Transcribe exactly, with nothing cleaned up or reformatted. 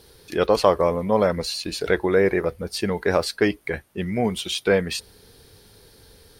ja tasakaal on olemas, siis reguleerivad nad sinu kehas kõike, immuunsüsteemist